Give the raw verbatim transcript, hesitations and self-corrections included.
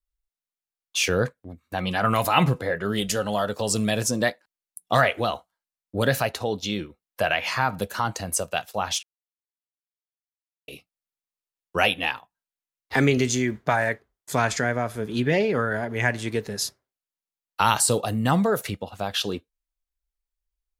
Sure. I mean, I don't know if I'm prepared to read journal articles in medicine. De- All right, well, what if I told you that I have the contents of that flash drive right now? I mean, did you buy a flash drive off of eBay, or I mean, how did you get this? Ah, so a number of people have actually